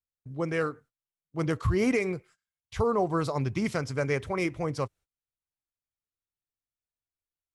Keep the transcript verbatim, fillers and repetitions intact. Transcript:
when they're when they're creating turnovers on the defensive end, they had twenty-eight points off